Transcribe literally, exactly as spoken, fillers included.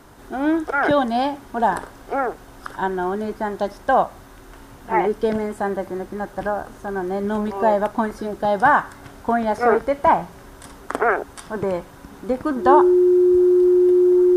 うん、うん、今日ねほら、うん、あのお姉ちゃんたちと、はい、イケメンさんたちの来なったらそのね飲み会は、うん、懇親会は今夜そう言ってたい、うん、ほんででくんと